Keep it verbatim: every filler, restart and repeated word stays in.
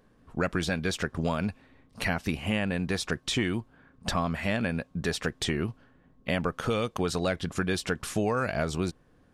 represent District one, Kathy Hannon, District two, Tom Hannon, District two. Amber Cook was elected for District four, as was